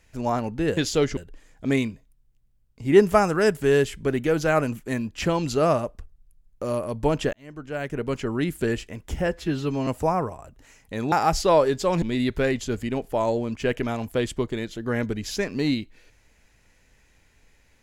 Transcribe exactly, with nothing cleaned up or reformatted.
Lionel did. His social. I mean, he didn't find the redfish, but he goes out and, and chums up uh, a bunch of amberjack and a bunch of reef fish and catches them on a fly rod. And I saw it's on his media page, so if you don't follow him, check him out on Facebook and Instagram. But he sent me